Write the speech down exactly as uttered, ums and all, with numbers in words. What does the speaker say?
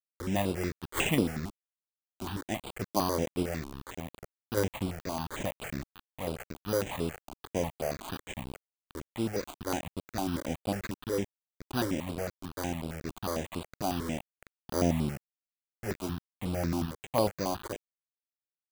Melvin Killen, an ex-bar Ian Berkeley Bar section, held versus Thursday section. The student that became authentically, the player who was the band with the guitarist is playing it, um, with them, and then on the twelfth bar